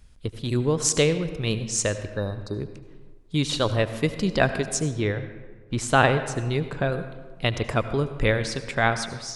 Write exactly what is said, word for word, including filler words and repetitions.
"If you will stay with me," said the Grand Duke, "you shall have fifty ducats a year, besides a new coat and a couple of pairs of trousers."